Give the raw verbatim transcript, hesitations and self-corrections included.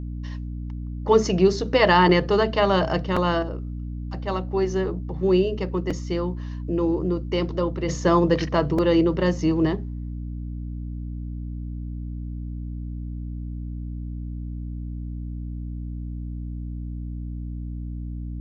conseguiu superar, né, toda aquela aquela aquela coisa ruim que aconteceu no no tempo da opressão, da ditadura aí no Brasil, né.